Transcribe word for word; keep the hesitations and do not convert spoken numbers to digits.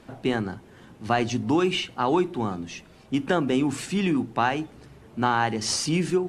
A pena vai de dois a oito anos. E também o filho e o pai, na área civil,